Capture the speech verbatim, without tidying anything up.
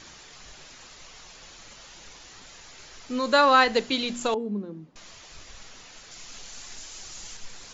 Ну давай допилиться умным.